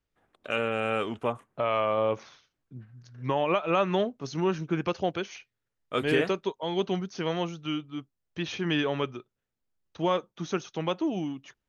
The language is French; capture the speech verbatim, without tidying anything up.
Euh, ou pas? Euh, pff, non, là, là, non, parce que moi, je me connais pas trop en pêche. Mais Ok. toi, ton- en gros, ton but, c'est vraiment juste de, de pêcher, mais en mode, toi, tout seul sur ton bateau ou tu